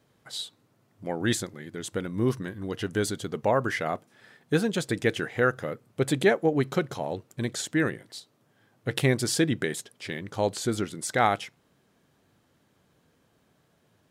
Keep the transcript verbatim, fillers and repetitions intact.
More recently, there's been a movement in which a visit to the barbershop isn't just to get your haircut, but to get what we could call an experience. A Kansas City-based chain called Scissors and Scotch